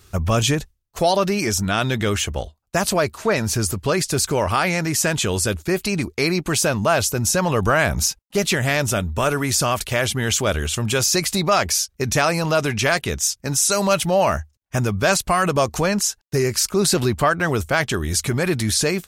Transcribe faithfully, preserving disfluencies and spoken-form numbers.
A budget? Quality is non-negotiable. That's why Quince is the place to score high-end essentials at fifty to eighty percent less than similar brands. Get your hands on buttery soft cashmere sweaters from just sixty bucks, Italian leather jackets, and so much more. And the best part about Quince, they exclusively partner with factories committed to safe,